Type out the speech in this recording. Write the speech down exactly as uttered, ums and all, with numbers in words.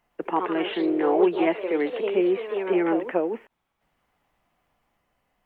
The population, no. Yes, there is a case here on the coast.